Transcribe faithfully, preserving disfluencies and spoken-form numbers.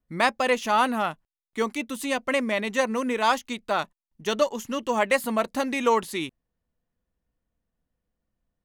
ਮੈਂ ਪਰੇਸ਼ਾਨ ਹਾਂ ਕਿਉਂਕਿ ਤੁਸੀਂ ਆਪਣੇ ਮੈਨੇਜਰ ਨੂੰ ਨਿਰਾਸ਼ ਕੀਤਾ ਜਦੋਂ ਉਸਨੂੰ ਤੁਹਾਡੇ ਸਮਰਥਨ ਦੀ ਲੋੜ ਸੀ।